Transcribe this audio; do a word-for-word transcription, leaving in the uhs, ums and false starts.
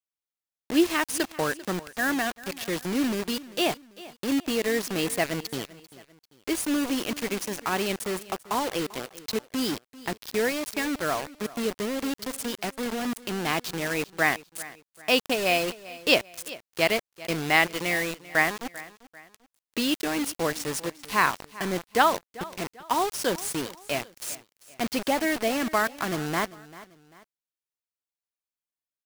We have support from Paramount Pictures' new movie, It, in theaters May seventeenth. This movie introduces audiences of all ages to Bee, a curious young girl with the ability to see everyone's imaginary friends, aka Ifs. Get it? Imaginary friends? Bee joins forces with Cal, an adult who can also see Ifs, and together they embark on a magic